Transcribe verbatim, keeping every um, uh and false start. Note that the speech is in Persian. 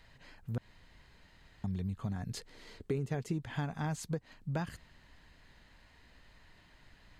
و حمله می کنند. به این ترتیب هر اسب بخت